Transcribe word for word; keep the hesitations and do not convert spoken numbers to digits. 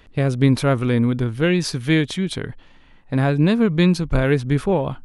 He has been traveling with a very severe tutor and has never been to Paris before.